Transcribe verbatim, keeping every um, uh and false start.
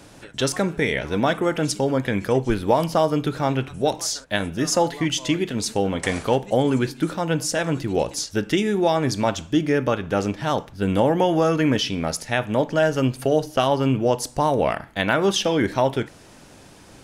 Just compare, the microwave transformer can cope with one thousand two hundred watts, and this old huge T V transformer can cope only with two hundred seventy watts. The T V one is much bigger, but it doesn't help. The normal welding machine must have not less than four thousand watts power, and I will show you how to